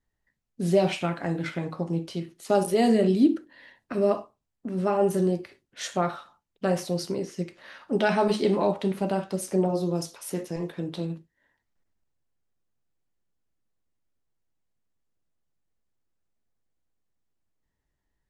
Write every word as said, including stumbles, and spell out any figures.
Sehr stark eingeschränkt kognitiv. Zwar sehr, sehr lieb, aber wahnsinnig schwach leistungsmäßig. Und da habe ich eben auch den Verdacht, dass genau sowas passiert sein könnte.